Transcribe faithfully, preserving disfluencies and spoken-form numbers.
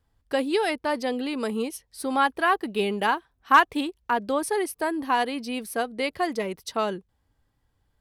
कहियो एतय जङ्गली महिष, सुमात्राक गैंण्डा, हाथी आ दोसर स्तनधारी जीवसभ देखल जाइत छल।